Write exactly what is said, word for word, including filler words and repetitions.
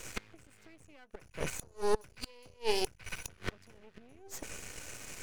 This is Tracy Albrecht for Alternative News.